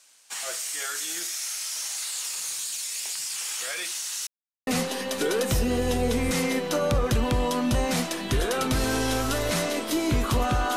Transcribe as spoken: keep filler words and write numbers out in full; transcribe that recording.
I scared you? Ready?